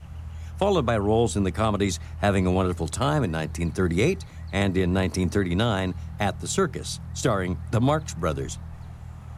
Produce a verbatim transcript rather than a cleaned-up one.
followed by roles in the comedies Having a Wonderful Time in nineteen thirty-eight and in nineteen thirty-nine At the Circus, starring the Marx Brothers.